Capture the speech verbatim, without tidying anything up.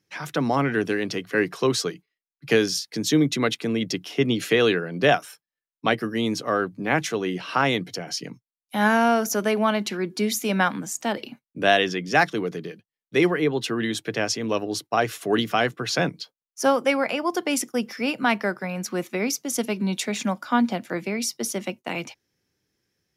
have to monitor their intake very closely because consuming too much can lead to kidney failure and death. Microgreens are naturally high in potassium. Oh, so they wanted to reduce the amount in the study. That is exactly what they did. They were able to reduce potassium levels by forty-five percent. So they were able to basically create microgreens with very specific nutritional content for very specific dietary.